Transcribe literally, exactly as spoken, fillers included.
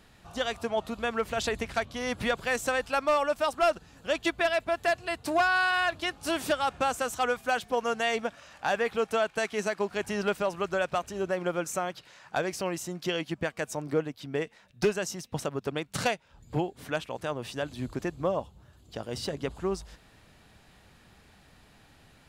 Directement tout de même, le flash a été craqué. Et puis après ça va être la mort, le first blood. Récupérer peut-être l'étoile qui ne suffira pas. Ça sera le flash pour NoName avec l'auto-attaque. Et ça concrétise le first blood de la partie. NoName level cinq avec son Lee Sin qui récupère quatre cents de gold et qui met deux assists pour sa bottom lane. Très beau flash lanterne au final du côté de Mort qui a réussi à gap close.